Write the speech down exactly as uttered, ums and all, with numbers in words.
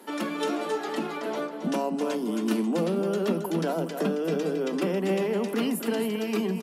Mamă, inimă curată, mereu prin străini